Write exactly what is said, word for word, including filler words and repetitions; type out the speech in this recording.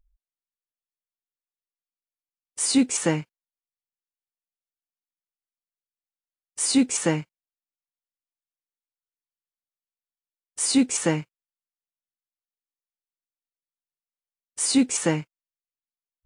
Succès. Succès. Succès. Succès.